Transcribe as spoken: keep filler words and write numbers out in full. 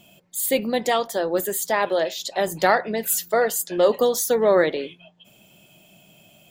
Sigma Delta was established as Dartmouth's first local sorority.